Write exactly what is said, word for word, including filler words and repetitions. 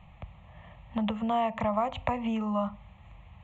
надувная кровать повилло